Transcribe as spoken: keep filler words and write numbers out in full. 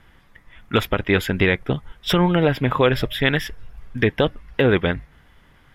Los partidos en directo son una de las mejores opciones de Top Eleven.